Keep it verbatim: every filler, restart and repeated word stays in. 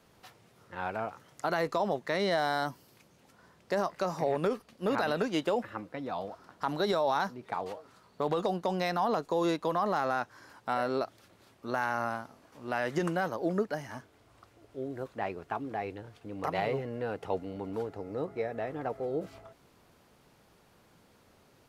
À, đó. Ở đây có một cái cái cái hồ nước, nước hầm, này là nước gì chú? Hầm Cái Vồ. Hầm Cái Vồ hả? Đi cầu. Rồi bữa con con nghe nói là cô cô nói là là à, là là, là Vinh đó là uống nước đây hả? Uống nước đây rồi tắm đây nữa, nhưng mà tắm để thùng mình mua thùng nước vậy để nó đâu có uống.